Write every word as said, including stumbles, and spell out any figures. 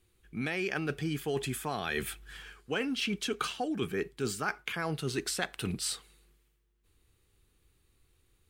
May and the P forty-five. When she took hold of it, does that count as acceptance?